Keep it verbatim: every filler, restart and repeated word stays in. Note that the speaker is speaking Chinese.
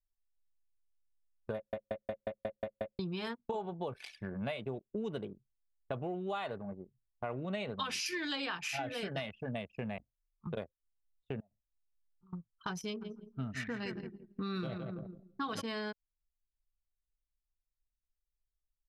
对，里面不不不，室内就屋子里，它不是屋外的东西，它是屋内的东西。哦，室内啊，室内，室内，室内，室内，对，室内。嗯，好，行行行，嗯，室内的，嗯，对对对。那我先。